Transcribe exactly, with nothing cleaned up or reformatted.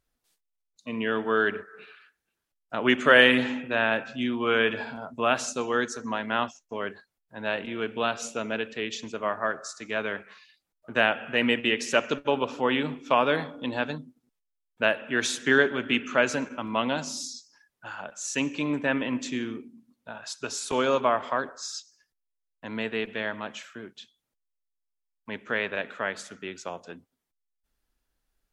in your word. Uh, we pray that you would uh, bless the words of my mouth, Lord, and that you would bless the meditations of our hearts together, that they may be acceptable before you, Father in heaven, that your Spirit would be present among us, uh, sinking them into uh, the soil of our hearts, and may they bear much fruit. We pray that Christ would be exalted.